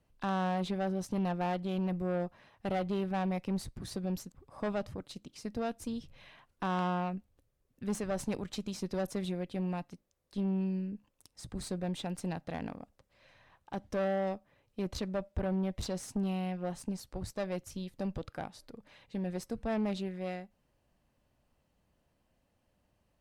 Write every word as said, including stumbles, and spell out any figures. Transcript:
a že vás vlastně navádějí nebo raději vám, jakým způsobem se chovat v určitých situacích a vy si vlastně určitý situace v životě máte tím způsobem šanci natrénovat. A to je třeba pro mě přesně vlastně spousta věcí v tom podcastu, že my vystupujeme živě,